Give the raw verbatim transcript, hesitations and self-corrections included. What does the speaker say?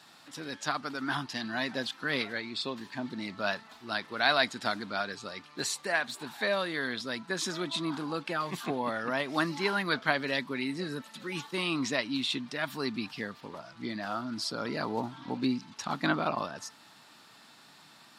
to the top of the mountain, right? That's great, right? You sold your company, but like what I like to talk about is like the steps, the failures, like this is what you need to look out for, right? When dealing with private equity, these are the three things that you should definitely be careful of, you know? And so, yeah, we'll, we'll be talking about all that stuff.